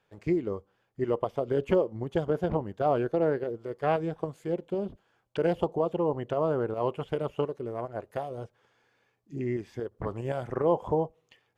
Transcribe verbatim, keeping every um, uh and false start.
tranquilo. Y lo pasaba, de hecho, muchas veces vomitaba. Yo creo que de cada diez conciertos, tres o cuatro vomitaba de verdad. Otros era solo que le daban arcadas y se ponía rojo.